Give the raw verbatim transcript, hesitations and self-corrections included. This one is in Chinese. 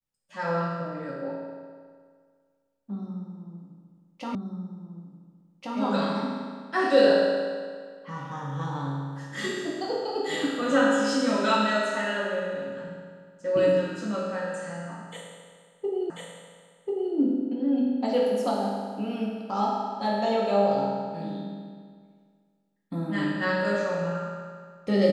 台湾和越国。嗯，嗯，张少南，哎，对的，哈哈哈。我想提示你，我刚刚没有猜到这个人呢，结果你就这么快就猜到了。嗯嗯，还是不错的。嗯，好，那那又该我了。嗯嗯，男男歌手吗？对对